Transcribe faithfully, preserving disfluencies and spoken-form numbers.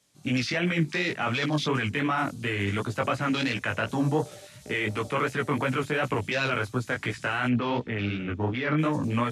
Inicialmente hablemos sobre el tema de lo que está pasando en el Catatumbo. Eh, doctor Restrepo, ¿encuentra usted apropiada la respuesta que está dando el gobierno? No